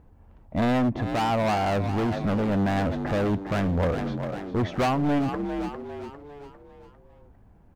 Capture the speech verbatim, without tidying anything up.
and to finalize recently announced trade frameworks. We strongly